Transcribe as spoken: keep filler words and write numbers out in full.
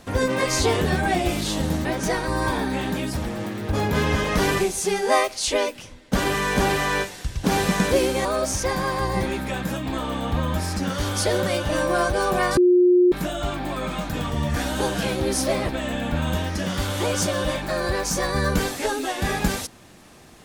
The next generation burns out. It's electric. We got outside. We've got the most time to make the world go round. The world go round. What can you spare? They show that on our side.